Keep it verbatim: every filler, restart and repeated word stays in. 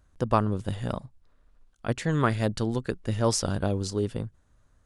the bottom of the hill. I turned my head to look at the hillside I was leaving.